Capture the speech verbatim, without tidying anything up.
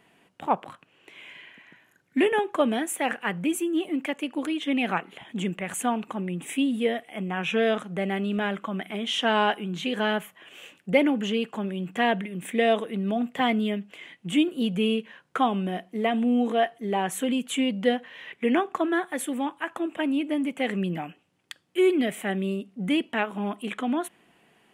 propre. Le nom commun sert à désigner une catégorie générale d'une personne comme une fille, un nageur, d'un animal comme un chat, une girafe, d'un objet comme une table, une fleur, une montagne, d'une idée comme l'amour, la solitude. Le nom commun est souvent accompagné d'un déterminant. Une famille, des parents, il commence